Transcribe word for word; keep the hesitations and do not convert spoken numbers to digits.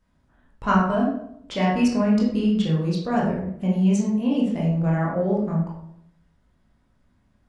Papa, Jappy's going to be Joey's brother, and he isn't anything but our old uncle.